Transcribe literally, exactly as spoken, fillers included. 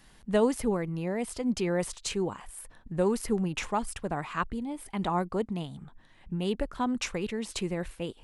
those who are nearest and dearest to us, those whom we trust with our happiness and our good name, may become traitors to their faith.